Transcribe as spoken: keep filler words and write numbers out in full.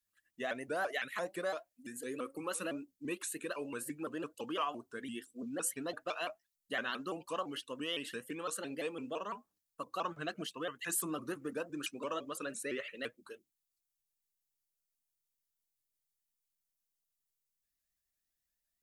يعني ده يعني حاجه كده زي ما يكون مثلا ميكس كده او مزيج ما بين الطبيعه والتاريخ. والناس هناك بقى يعني عندهم كرم مش طبيعي، شايفيني مثلا جاي من بره فالكرم هناك مش طبيعي، بتحس انك ضيف بجد مش مجرد مثلا سايح هناك وكده.